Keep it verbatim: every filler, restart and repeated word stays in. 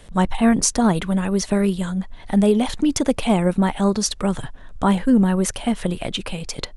My parents died when I was very young, and they left me to the care of my eldest brother, by whom I was carefully educated.